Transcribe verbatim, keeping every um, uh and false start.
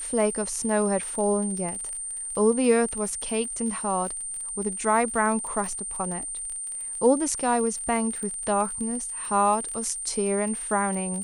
flake of snow had fallen yet. All the earth was caked and hard, with a dry brown crust upon it. All the sky was banked with darkness, hard, austere, and frowning.